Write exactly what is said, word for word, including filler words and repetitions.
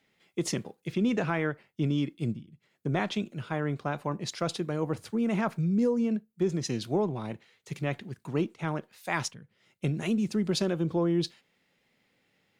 It's simple. If you need to hire, you need Indeed. The matching and hiring platform is trusted by over three and a half million businesses worldwide to connect with great talent faster. And ninety-three percent of employers